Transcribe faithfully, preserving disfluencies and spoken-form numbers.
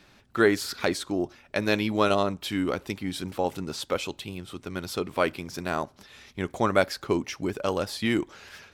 Gray's high school, and then he went on to, I think he was involved in the special teams with the Minnesota Vikings, and now, you know, cornerbacks coach with L S U.